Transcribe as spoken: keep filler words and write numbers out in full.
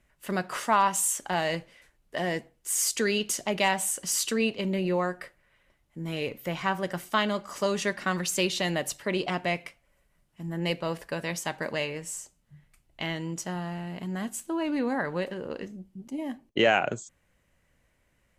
from across a, a street, I guess, a street in New York. And they, they have like a final closure conversation that's pretty epic. And then they both go their separate ways. And uh, and that's the way we were. We, uh, yeah. Yes.